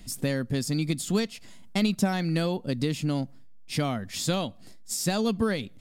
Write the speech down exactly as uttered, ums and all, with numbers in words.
therapist, and you could switch anytime, no additional charge. So celebrate